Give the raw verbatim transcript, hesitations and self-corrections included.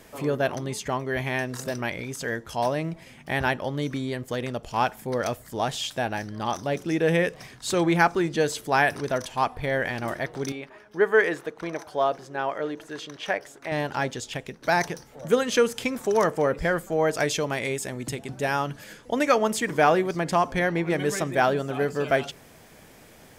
feel that only stronger hands than my ace are calling, and I'd only be inflating the pot for a flush that I'm not likely to hit. So we happily just flat with our top pair and our equity. River is the queen of clubs. Now early position checks, and I just check it back. Villain shows king four for a pair of fours. I show my ace, and we take it down. Only got one suited value with my top pair. Maybe I missed some value on the river by